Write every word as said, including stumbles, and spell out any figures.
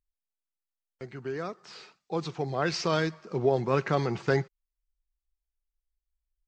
Thank you, Beat. Also from my side, a warm welcome and thank